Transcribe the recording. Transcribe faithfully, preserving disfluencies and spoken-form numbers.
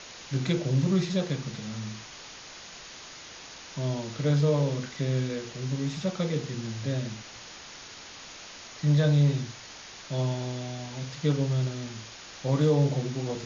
늦게 공부를 시작했거든. 어, 그래서 이렇게 공부를 시작하게 됐는데, 굉장히, 어, 어떻게 보면은 어려운 공부거든.